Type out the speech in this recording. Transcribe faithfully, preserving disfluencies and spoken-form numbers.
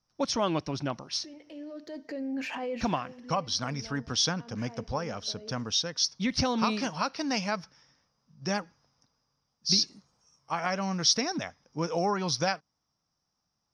What's wrong with those numbers? Come on. Cubs, ninety-three percent to make the playoffs September sixth. You're telling me... How can, how can they have that... The, I, I don't understand that. With Orioles that